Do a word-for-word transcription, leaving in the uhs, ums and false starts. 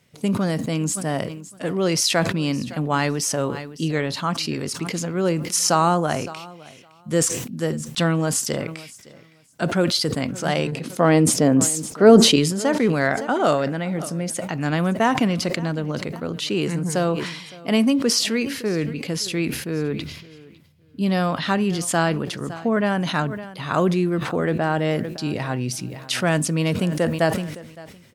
I think one of the things that really struck me and, and why I was so eager to talk to you is because I really saw like this the journalistic approach to things. Like, for instance, grilled cheese is everywhere. Oh, and then I heard somebody say, and then I went back and I took another look at grilled cheese. And so, and I think with street food, because street food, you know, how do you decide what to report on? How how do you report about it? Do you, how do you see trends? I mean, I think that that